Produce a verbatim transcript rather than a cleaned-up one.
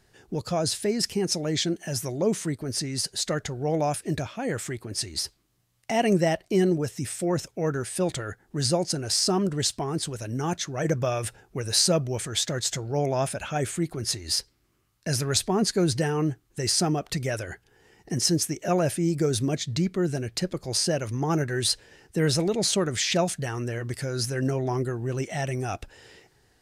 will cause phase cancellation as the low frequencies start to roll off into higher frequencies. Adding that in with the fourth order filter results in a summed response with a notch right above where the subwoofer starts to roll off at high frequencies. As the response goes down, they sum up together. And since the L F E goes much deeper than a typical set of monitors, there is a little sort of shelf down there because they're no longer really adding up.